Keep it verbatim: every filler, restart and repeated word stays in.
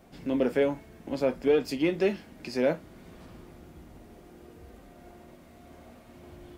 Nombre feo. Vamos a activar el siguiente. ¿Qué será?